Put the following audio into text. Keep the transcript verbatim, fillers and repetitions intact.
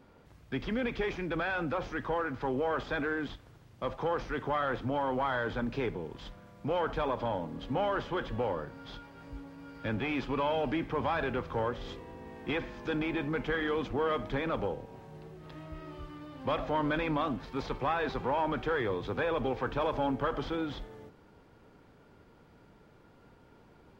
The communication demand thus recorded for war centers, of course, requires more wires and cables, more telephones, more switchboards. And these would all be provided, of course, if the needed materials were obtainable. But for many months, the supplies of raw materials available for telephone purposes